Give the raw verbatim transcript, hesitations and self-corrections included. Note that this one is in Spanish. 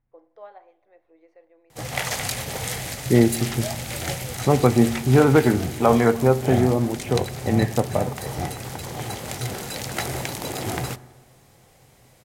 Con toda la gente me fluye ser yo misma. Sí, sí, sí. No, pues sí, yo desde que la universidad te ayuda mucho en esta parte.